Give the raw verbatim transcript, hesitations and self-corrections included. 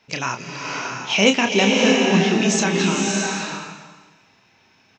geladen. Helga Lemke und Luisa Kram.